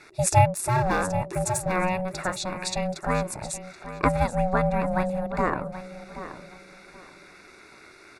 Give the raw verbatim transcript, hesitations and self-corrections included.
He stared so long that Princess Mary and Natasha exchanged glances, evidently wondering when he would go.